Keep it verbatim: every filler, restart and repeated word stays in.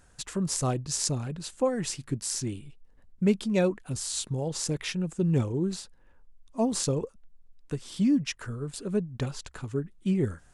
from side to side as far as he could see, making out a small section of the nose, also the huge curves of a dust-covered ear.